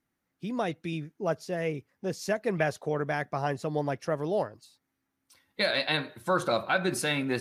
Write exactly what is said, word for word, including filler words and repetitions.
he might be, let's say, the second best quarterback behind someone like Trevor Lawrence. Yeah, and first off, I've been saying this